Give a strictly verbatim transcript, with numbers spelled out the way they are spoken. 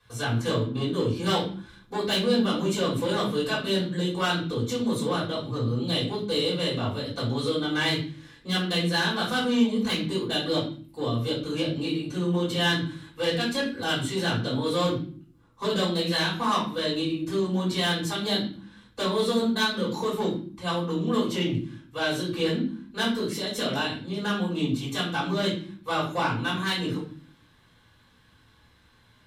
giảm thiểu biến đổi khí hậu, Bộ Tài nguyên và Môi trường phối hợp với các bên liên quan tổ chức một số hoạt động hưởng ứng Ngày Quốc tế về bảo vệ tầng ozone năm nay, nhằm đánh giá và phát huy những thành tựu đạt được của việc thực hiện Nghị định thư Montreal về các chất làm suy giảm tầng ozone. Hội đồng đánh giá khoa học về Nghị định thư Montreal xác nhận tầng ozone đang được khôi phục theo đúng lộ trình và dự kiến Nam Cực sẽ trở lại như năm một nghìn chín trăm tám mươi vào khoảng năm hai nghìn không trăm